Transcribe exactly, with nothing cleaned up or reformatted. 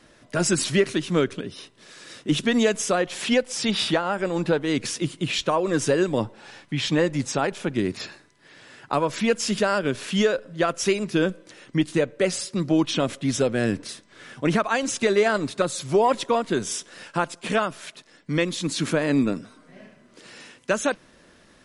Das ist wirklich möglich. Ich bin jetzt seit vierzig Jahren unterwegs. Ich, ich staune selber, wie schnell die Zeit vergeht. Aber vierzig Jahre, vier Jahrzehnte mit der besten Botschaft dieser Welt. Und ich habe eins gelernt, das Wort Gottes hat Kraft, Menschen zu verändern. Das hat